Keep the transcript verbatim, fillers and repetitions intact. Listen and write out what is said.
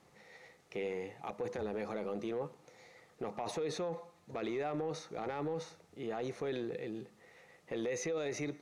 que apuesta en la mejora continua. Nos pasó eso, validamos, ganamos, y ahí fue el, el, el deseo de decir,